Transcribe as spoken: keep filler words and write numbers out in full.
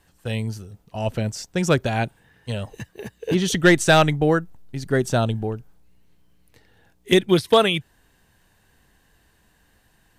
things, the offense, things like that. You know, he's just a great sounding board. He's a great sounding board. It was funny.